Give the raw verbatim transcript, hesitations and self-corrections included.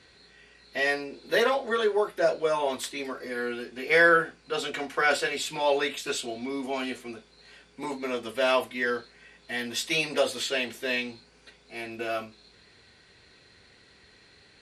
And they don't really work that well on steamer air. The, the air doesn't compress. Any small leaks, this will move on you from the movement of the valve gear. And the steam does the same thing. And um,